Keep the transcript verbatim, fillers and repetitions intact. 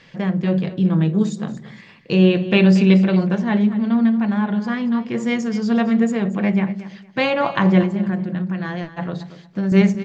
de Antioquia y no me gustan. Eh, pero si le preguntas a alguien como no, una empanada de arroz, ay, no, ¿qué es eso? Eso solamente se ve por allá. Pero allá les encanta una empanada de arroz. Entonces,